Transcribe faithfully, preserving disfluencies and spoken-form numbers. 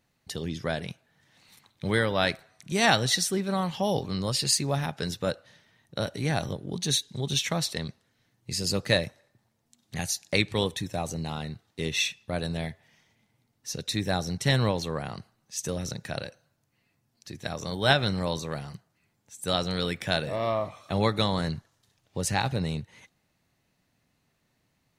until he's ready. And we were like, yeah, let's just leave it on hold and let's just see what happens. But uh, yeah, we'll just we'll just trust him. He says, okay. That's April of two thousand nine-ish, right in there. So two thousand ten rolls around, still hasn't cut it. two thousand eleven rolls around, still hasn't really cut it. Oh. And we're going, what's happening?